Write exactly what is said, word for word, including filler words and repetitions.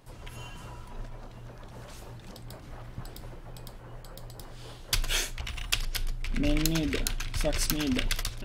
Main mid, sucks mid.